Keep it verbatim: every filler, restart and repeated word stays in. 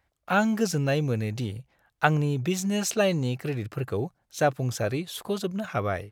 आं गोजोन्नाय मोनो दि आंनि बिजनेस लाइननि क्रेडिटफोरखौ जाफुंसारै सुख'जोबनो हाबाय।